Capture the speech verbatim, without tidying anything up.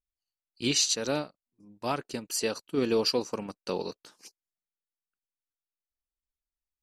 Иш-чара Баркемп сыяктуу эле ошол форматта болот.